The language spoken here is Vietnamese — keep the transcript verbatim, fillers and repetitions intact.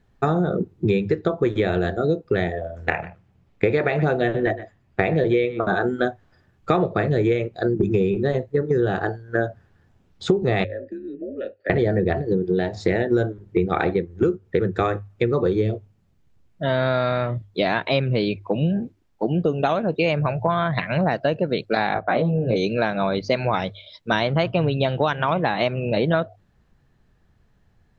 Nó nghiện TikTok bây giờ là nó rất là nặng. Kể cả bản thân anh là khoảng thời gian mà anh ờ, có một khoảng thời gian anh bị nghiện đó em, giống như là anh ờ, suốt ngày anh cứ muốn là khoảng thời gian nào rảnh thì mình là sẽ lên điện thoại và mình lướt để mình coi. Em có bị gì không? Ờ, dạ em thì cũng cũng tương đối thôi, chứ em không có hẳn là tới cái việc là phải nghiện là ngồi xem hoài. Mà em thấy cái nguyên nhân của anh nói là em nghĩ nó